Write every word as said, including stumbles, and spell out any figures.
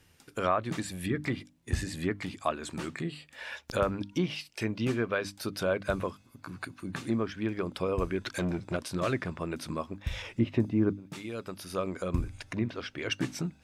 Radio ist wirklich, es ist wirklich alles möglich. Ähm, ich tendiere, weil es zurzeit einfach immer schwieriger und teurer wird, eine nationale Kampagne zu machen. Ich tendiere eher dann zu sagen, ähm, nehmt es auf Speerspitzen.